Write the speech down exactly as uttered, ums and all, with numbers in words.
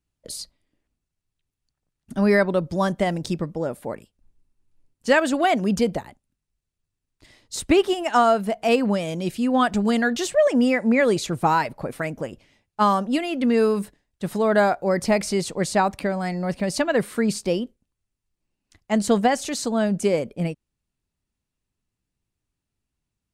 And we were able to blunt them and keep her below forty. So that was a win. We did that. Speaking of a win, if you want to win or just really mere, merely survive, quite frankly, um, you need to move to Florida or Texas or South Carolina, North Carolina, some other free state. And Sylvester Stallone did in a